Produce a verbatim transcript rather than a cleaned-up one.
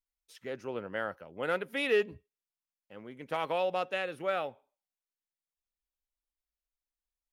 schedule in America. Went undefeated, and we can talk all about that as well.